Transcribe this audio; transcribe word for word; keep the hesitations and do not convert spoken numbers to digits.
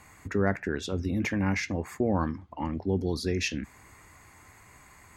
Directors of the International Forum on Globalization.